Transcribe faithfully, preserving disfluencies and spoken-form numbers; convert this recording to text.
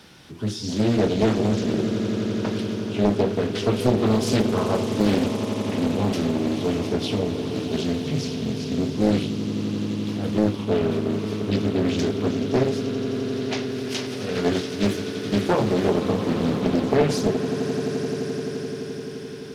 C'est précisé la lumière rouge qui interpelle. Je crois qu'il faut commencer par rappeler les grandes orientations de la géométrie, ce qui l'oppose à d'autres méthodologies d'approche du texte. Euh, des, des formes d'ailleurs autant que des textes.